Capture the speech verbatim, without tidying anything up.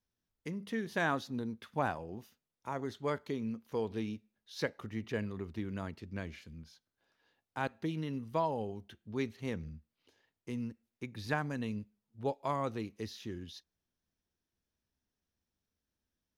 In two thousand twelve, I was working for the Secretary General of the United Nations. I'd been involved with him in examining what are the issues